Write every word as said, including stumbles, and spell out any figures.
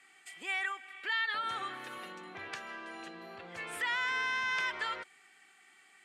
Nie rób planów.